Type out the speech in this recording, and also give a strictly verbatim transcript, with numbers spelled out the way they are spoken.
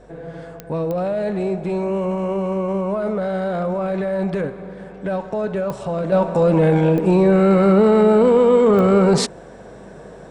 ووالد وما ولد لقد خلقنا الإنسان